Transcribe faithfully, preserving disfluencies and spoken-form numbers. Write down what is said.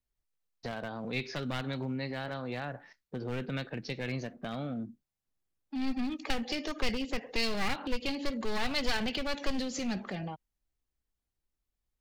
जा रहा हूँ, एक साल बाद में घूमने जा रहा हूँ यार, तो थोड़े तो मैं खर्चे कर ही सकता हूँ। हम्म हम्म, खर्चे तो कर ही सकते हो आप, लेकिन फिर गोवा में जाने के बाद कंजूसी मत करना।